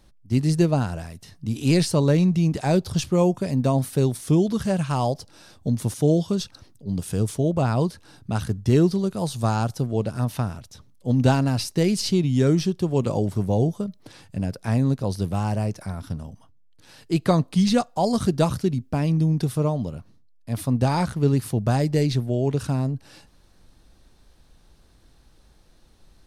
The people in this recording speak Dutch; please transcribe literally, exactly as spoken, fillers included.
Dit is de waarheid, die eerst alleen dient uitgesproken en dan veelvuldig herhaald, om vervolgens, onder veel voorbehoud, maar gedeeltelijk als waar te worden aanvaard. Om daarna steeds serieuzer te worden overwogen en uiteindelijk als de waarheid aangenomen. Ik kan kiezen alle gedachten die pijn doen te veranderen. En vandaag wil ik voorbij deze woorden gaan